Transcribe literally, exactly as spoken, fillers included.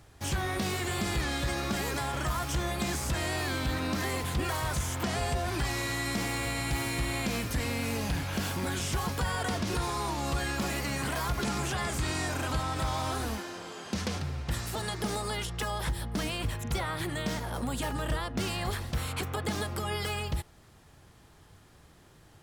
Ярмо рабів і впадем на коліна.